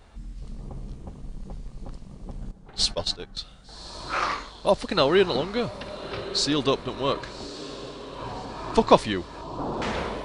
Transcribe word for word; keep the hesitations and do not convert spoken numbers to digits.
Spastics. Oh, fucking hell, we're here no longer. Sealed up, don't work. Fuck off, you.